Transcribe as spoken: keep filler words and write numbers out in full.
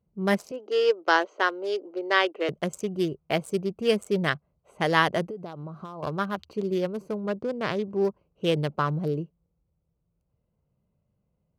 ꯃꯁꯤꯒꯤ balsamic vinaigrette ꯑꯁꯤꯒꯤ ꯑꯦꯁꯤꯗꯤꯇꯤ ꯑꯁꯤꯅ ꯁꯥꯂꯥꯗ ꯑꯗꯨꯗ ꯃꯍꯥꯎ ꯑꯃ ꯍꯥꯞꯆꯤꯜꯂꯤ ꯑꯃꯁꯨꯡ ꯃꯗꯨꯅ ꯑꯩꯕꯨ ꯍꯦꯟꯅ ꯄꯥꯝꯍꯜꯂꯤ꯫